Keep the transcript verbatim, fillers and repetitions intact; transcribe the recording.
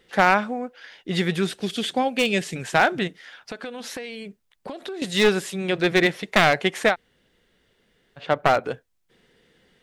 carro e dividir os custos com alguém, assim, sabe? Só que eu não sei quantos dias, assim, eu deveria ficar. O que que você acha, Chapada?